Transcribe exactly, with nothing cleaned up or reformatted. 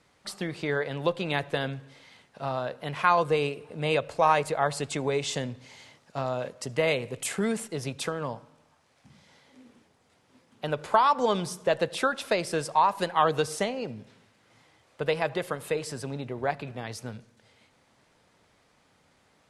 through here and looking at them uh, and how they may apply to our situation uh, today. The truth is eternal. And the problems that the church faces often are the same, but they have different faces, and we need to recognize them.